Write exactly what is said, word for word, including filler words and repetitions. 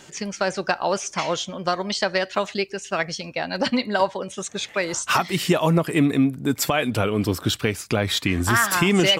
beziehungsweise sogar austauschen. Und warum ich da Wert drauf lege, das sage ich Ihnen gerne dann im Laufe unseres Gesprächs. Habe ich hier auch noch im, im zweiten Teil unseres Gesprächs gleich stehen. Systemische